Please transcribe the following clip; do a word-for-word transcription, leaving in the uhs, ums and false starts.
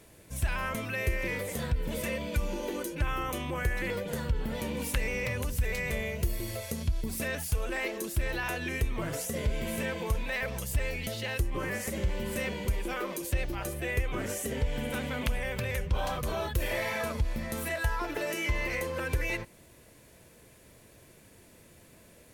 Samble, ou se tout nan mwen. Ou se, ou se, ou se soleil, ou se la lune mwen. Ou se bonheur, ou se richesse mwen. Ou se présent, ou se passé mwen. Ça fait mwen vle bon côté. C'est l'âme bleuée, la nuit.